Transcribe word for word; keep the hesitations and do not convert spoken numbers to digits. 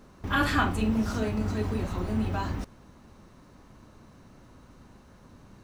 อาถามจริงมึงเคยมึงเคยคุยกับเขาเรื่องนี้ป่ะ